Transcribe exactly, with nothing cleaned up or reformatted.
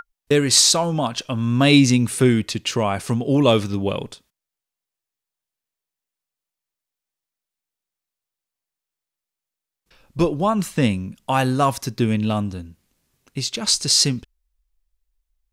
There is so much amazing food to try from all over the world. But one thing I love to do in London is just to simply